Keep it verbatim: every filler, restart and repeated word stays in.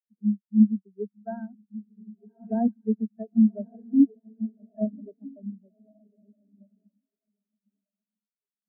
wenn sie bewusst war, egal zu welcher Zeitpunkt was tut, in der Kampagne halt.